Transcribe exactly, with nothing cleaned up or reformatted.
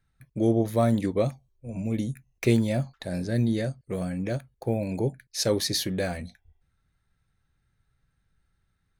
g'obuvanjuba omuli Kenya, Tanzania, Rwanda, Congo, South Sudan.